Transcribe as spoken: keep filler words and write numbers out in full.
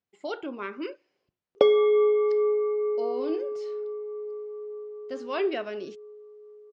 Foto machen. Und das wollen wir aber nicht.